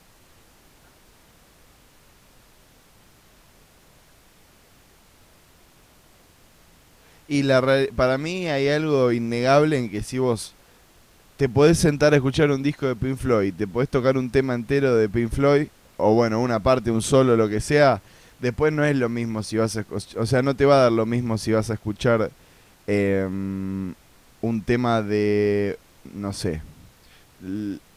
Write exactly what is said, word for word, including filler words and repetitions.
Y la para mí hay algo innegable en que si vos te podés sentar a escuchar un disco de Pink Floyd, te podés tocar un tema entero de Pink Floyd, o bueno, una parte, un solo, lo que sea, después no es lo mismo si vas a... O sea, no te va a dar lo mismo si vas a escuchar eh, un tema de... no sé...